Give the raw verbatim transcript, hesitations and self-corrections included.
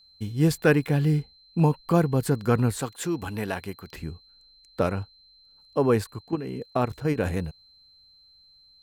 यस तरिकाले म कर बचत गर्न सक्छु भन्ने लागेको थियो, तर अब यसको कुनै अर्थै रहेन।